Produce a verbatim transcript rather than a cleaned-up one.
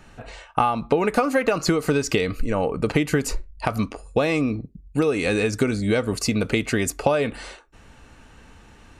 Um, but when it comes right down to it for this game, you know, the Patriots have been playing really as, as good as you ever have seen the Patriots play. And